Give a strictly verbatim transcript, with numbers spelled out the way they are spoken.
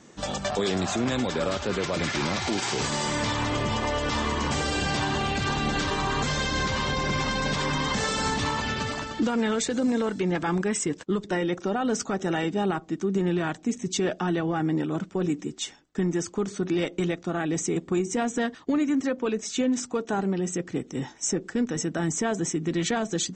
O emisiune moderată de Valentina Ursu. Doamnelor și domnilor, bine v-am găsit! Lupta electorală scoate la iveală aptitudinile artistice ale oamenilor politici. Când discursurile electorale se epuizează, unii dintre politicieni scot armele secrete. Se cântă, se dansează, se dirigează și